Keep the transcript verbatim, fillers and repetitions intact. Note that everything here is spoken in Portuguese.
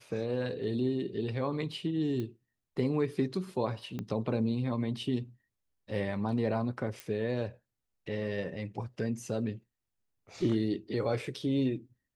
Fé, ele, ele realmente tem um efeito forte. Então, para mim, realmente, é, maneirar no café é, é importante, sabe? E eu acho que